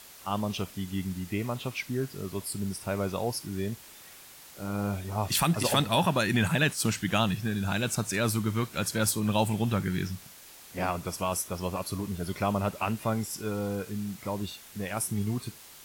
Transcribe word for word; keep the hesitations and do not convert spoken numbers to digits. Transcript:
A-Mannschaft, die gegen die D-Mannschaft spielt, äh, so hat es zumindest teilweise ausgesehen. Äh, ja, ich fand, also ich auch, fand auch, aber in den Highlights zum Beispiel gar nicht. Ne? In den Highlights hat es eher so gewirkt, als wäre es so ein Rauf und Runter gewesen. Ja, und das war's, das war's absolut nicht. Also klar, man hat anfangs, äh, in, glaube ich, in der ersten Minute